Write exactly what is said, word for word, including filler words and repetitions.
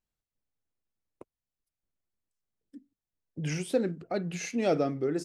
Düşünsene, hadi düşünüyor adam böyle